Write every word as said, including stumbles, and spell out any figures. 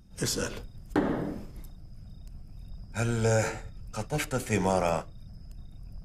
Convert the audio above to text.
اسأل. هل قطفت الثمار